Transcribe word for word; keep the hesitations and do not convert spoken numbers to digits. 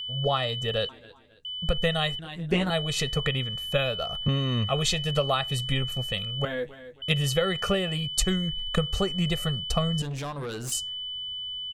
why it did it. But then I then I wish it took it even further. Mm. I wish it did the Life is Beautiful thing, where it is very clearly two completely different tones and genres